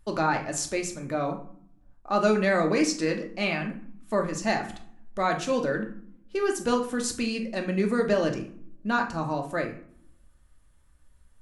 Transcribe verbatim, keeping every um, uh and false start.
guy as spacemen go. Although narrow-waisted and, for his heft, broad-shouldered, he was built for speed and maneuverability, not to haul freight.